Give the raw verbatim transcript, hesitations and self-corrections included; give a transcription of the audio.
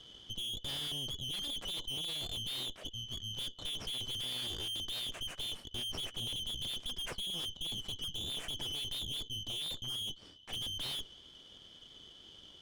And we're going to talk more about the, the cultures of our and the diets and stuff in just a little bit, but I think it's really important for people also to hear about what brought you to the diet.